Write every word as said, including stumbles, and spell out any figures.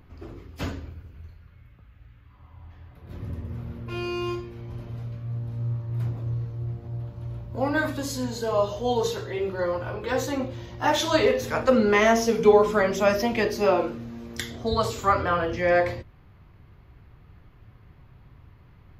I wonder if this is uh, holeless or ingrown. I'm guessing, actually it's got the massive door frame, so I think it's a um, holeless front mounted jack.